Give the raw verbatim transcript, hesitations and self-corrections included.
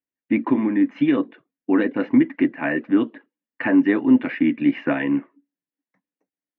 Wie kommuniziert oder etwas mitgeteilt wird, kann sehr unterschiedlich sein.